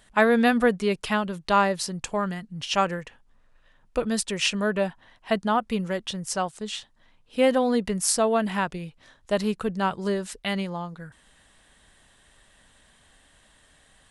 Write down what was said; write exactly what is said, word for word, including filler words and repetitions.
I remembered the account of Dives and torment and shuddered. But Mister Shimerda had not been rich and selfish. He had only been so unhappy that he could not live any longer.